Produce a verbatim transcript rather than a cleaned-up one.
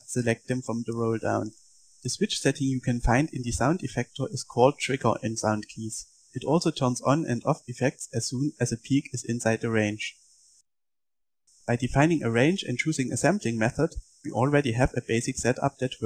select them from the roll down. The switch setting you can find in the sound effector is called trigger in Sound Keys. It also turns on and off effects as soon as a peak is inside the range. By defining a range and choosing a sampling method, we already have a basic setup that works.